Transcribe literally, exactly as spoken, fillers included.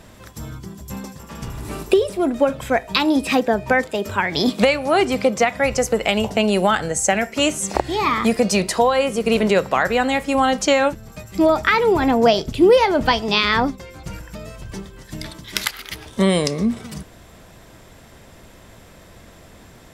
These would work for any type of birthday party. They would. You could decorate just with anything you want in the centerpiece. Yeah. You could do toys. You could even do a Barbie on there if you wanted to. Well, I don't want to wait. Can we have a bite now? Mmm.